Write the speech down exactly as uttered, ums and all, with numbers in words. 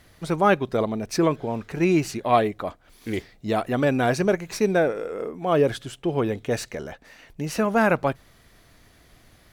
sen vaikutelman, että silloin kun on kriisiaika niin. ja, ja mennään esimerkiksi sinne maanjäristystuhojen keskelle, niin se on väärä paikka.